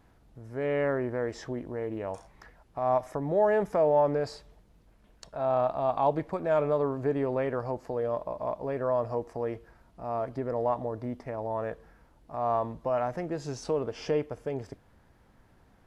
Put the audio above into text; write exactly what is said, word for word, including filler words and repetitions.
Very, very sweet radio. Uh, for more info on this, uh, uh, I'll be putting out another video later, hopefully, uh, uh, later on, hopefully, uh, giving a lot more detail on it. Um, but I think this is sort of the shape of things to